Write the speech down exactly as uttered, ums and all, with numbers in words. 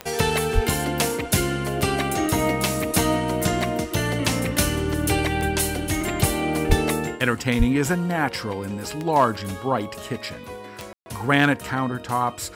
Entertaining is a natural in this large and bright kitchen. Granite countertops,